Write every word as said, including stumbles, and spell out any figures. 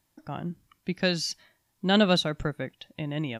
on, because none of us are perfect in any of